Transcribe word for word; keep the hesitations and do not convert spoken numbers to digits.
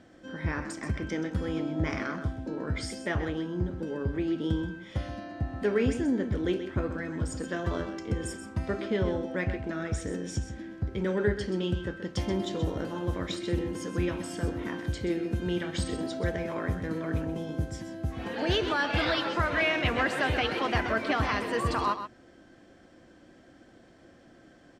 perhaps academically in math or spelling or reading. The reason that the LEAP program was developed is Brook Hill recognizes in order to meet the potential of all of our students that we also have to meet our students where they are in their learning needs. We love the LEAP program and we're so thankful that Brook Hill has this to offer.